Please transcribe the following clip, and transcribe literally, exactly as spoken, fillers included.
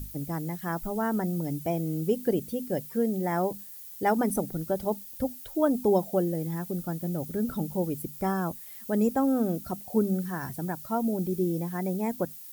เหมือนกันนะคะเพราะว่ามันเหมือนเป็นวิกฤตที่เกิดขึ้นแล้วแล้วมันส่งผลกระทบทุกท่วนตัวคนเลยนะคะคุณกรกนกเรื่องของโควิด สิบเก้า วันนี้ต้องขอบคุณค่ะสำหรับข้อมูลดีๆนะคะในแง่กฎ